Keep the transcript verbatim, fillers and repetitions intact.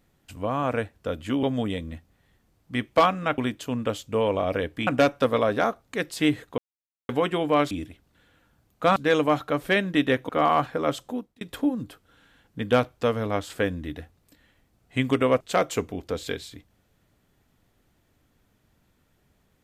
Vaare ta juomujenge. Vi panna kulitsundas dolare pian dattavela jakket sihko vojuva siiri. Kans del vahka fendide kaahelas kuttit hunt, ni dattavelas fendide. Hinkudovat satsopuhta sessi.